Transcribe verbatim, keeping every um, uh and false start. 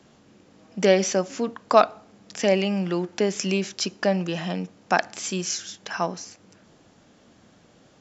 there is a food court selling Lotus Leaf Chicken behind Patsy's house